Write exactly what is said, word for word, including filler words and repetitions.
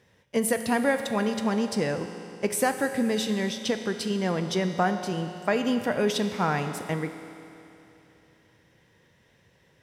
In September of twenty twenty-two, except for Commissioners Chip Bertino and Jim Bunting fighting for Ocean Pines and re-